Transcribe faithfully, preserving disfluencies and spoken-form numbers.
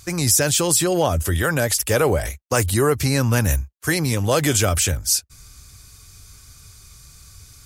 Essentials you'll want for your next getaway, like European linen, premium luggage options,